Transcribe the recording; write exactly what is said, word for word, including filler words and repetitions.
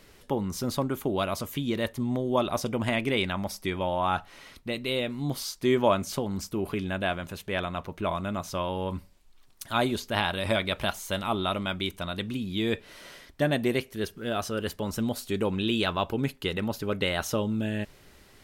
Sponsen som du får, alltså fira ett mål, alltså de här grejerna måste ju vara det, det måste ju vara en sån stor skillnad även för spelarna på planen alltså. Och ja, just det här höga pressen, alla de här bitarna, det blir ju den här direkt alltså responsen måste ju de leva på mycket. Det måste ju vara det som